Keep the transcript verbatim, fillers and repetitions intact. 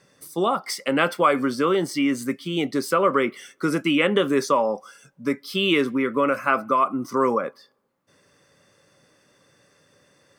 flux. And that's why resiliency is the key, and to celebrate, because at the end of this all, the key is we are going to have gotten through it.